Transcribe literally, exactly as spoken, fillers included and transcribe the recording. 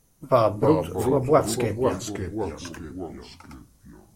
Wa't brûkt foar boadskip.